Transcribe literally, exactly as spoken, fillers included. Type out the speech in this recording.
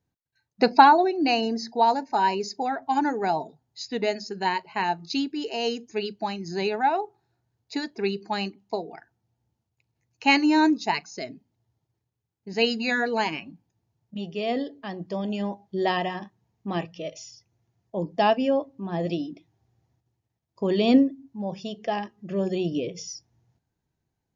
The following names qualifies for honor roll: students that have G P A three point oh to three point four. Kenyon Jackson, Xavier Lang, Miguel Antonio Lara Marquez, Octavio Madrid, Colin Mojica Rodriguez,